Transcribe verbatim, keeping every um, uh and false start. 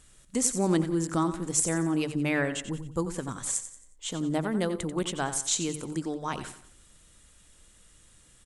This woman who has gone through the ceremony of marriage with both of us shall never know to which of us she is the legal wife.